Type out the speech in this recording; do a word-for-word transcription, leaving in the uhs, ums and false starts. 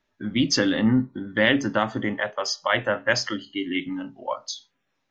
Vizelin wählte dafür den etwas weiter westlich gelegenen Ort.